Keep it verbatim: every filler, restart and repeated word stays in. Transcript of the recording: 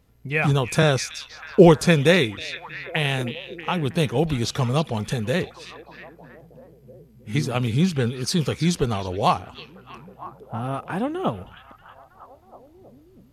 yeah. you know, tests or ten days. And I would think Obi is coming up on ten days. He's, I mean, he's been, it seems like he's been out a while. Uh, I don't know.